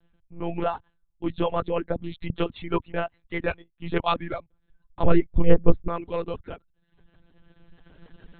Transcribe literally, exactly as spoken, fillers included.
নোংরা। ওই জমা জলটা বৃষ্টির জল ছিল কিনা কে জানে, কিসে পা দিলাম। আমার এক্ষুনি একবার স্নান করা দরকার।